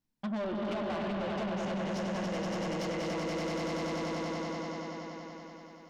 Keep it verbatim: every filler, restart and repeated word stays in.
然后要把那个众生的